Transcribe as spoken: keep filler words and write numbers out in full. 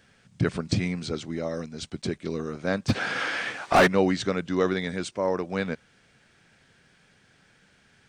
different teams as we are in this particular event. I know he's going to do everything in his power to win it.